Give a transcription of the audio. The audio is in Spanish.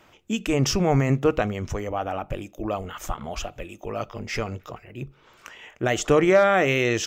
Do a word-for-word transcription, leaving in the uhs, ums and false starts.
y que en su momento también fue llevada a la película, una famosa película con Sean Connery. La historia es